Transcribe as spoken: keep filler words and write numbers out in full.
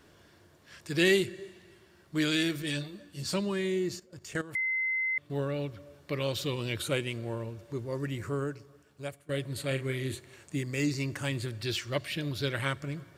Today, we live in, in some ways, a terrifying world, but also an exciting world. We've already heard, left, right, and sideways, the amazing kinds of disruptions that are happening.